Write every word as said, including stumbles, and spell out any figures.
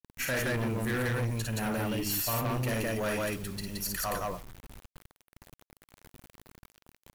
fading or veering tonalities, finding gateway to its colour.